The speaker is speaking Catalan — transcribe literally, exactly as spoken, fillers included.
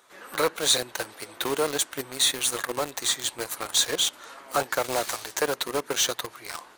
Representa en pintura les primícies del romanticisme francès, encarnat en literatura per Chateaubriand.